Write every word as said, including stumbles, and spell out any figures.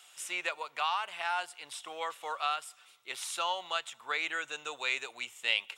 See that what God has in store for us is so much greater than the way that we think.